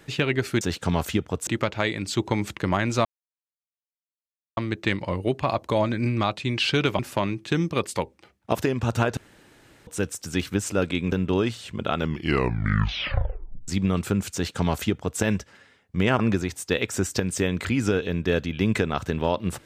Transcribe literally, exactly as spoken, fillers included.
Jährige für sechzig Komma vier Prozent. Die Partei in Zukunft gemeinsam mit dem Europaabgeordneten Martin Schirdewan von Tim Britztrup. Auf dem Parteitag setzte sich Wissler gegen den durch mit einem siebenundfünfzig Komma vier Prozent. Mehr angesichts der existenziellen Krise, in der die Linke nach den Worten